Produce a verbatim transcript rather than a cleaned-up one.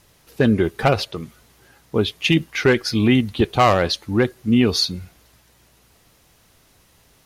Fender Custom was Cheap Trick's lead guitarist Rick Nielsen.